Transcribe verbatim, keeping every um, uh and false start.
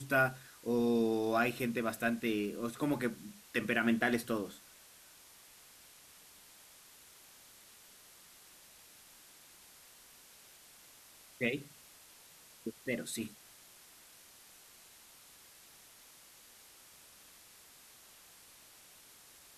gusta o hay gente bastante, o es como que temperamentales todos. Ok. Pero sí.